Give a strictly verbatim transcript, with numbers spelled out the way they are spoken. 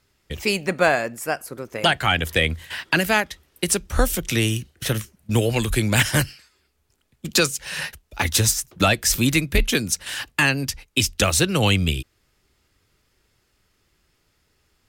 Feed the birds, that sort of thing. That kind of thing. And in fact, it's a perfectly sort of normal-looking man. just, I just like feeding pigeons. And it does annoy me